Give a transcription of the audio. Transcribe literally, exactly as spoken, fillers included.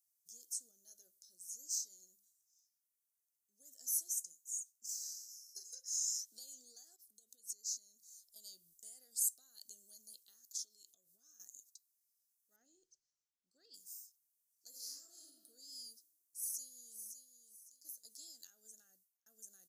get to another position with assistance. They left the position in a better spot than when they actually arrived, right? Grief. Like, how do you grieve seeing, because again, I was an I was an